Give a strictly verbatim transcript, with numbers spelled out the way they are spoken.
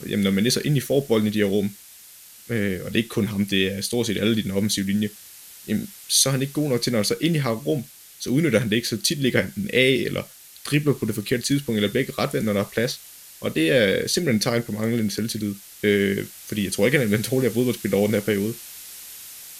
jamen når man er så inde i forbolden i de her rum, øh, og det er ikke kun ham, det er stort set alle i den offensive linje, jamen så er han ikke god nok til, når han så inde i har rum, så udnytter han det ikke, så tit ligger han den af, eller dribler på det forkerte tidspunkt, eller bliver ikke retvendt, når der er plads. Og det er simpelthen en tegn på manglende selvtillid, øh, fordi jeg tror ikke, han er en dårligere fodboldspiller over den her periode.